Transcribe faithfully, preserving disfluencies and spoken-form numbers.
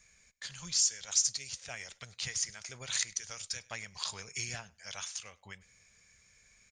Cynhwysir astudiaethau ar bynciau sy'n adlewyrchu diddordebau ymchwil eang yr athro gwyn.